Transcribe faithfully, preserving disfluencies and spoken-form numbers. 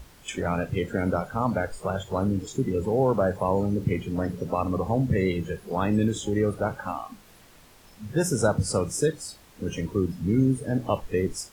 Patreon at patreon.com backslash Blind Ninja Studios, or by following the patron link at the bottom of the homepage at blind ninja studios dot com. This is episode six, which includes news and updates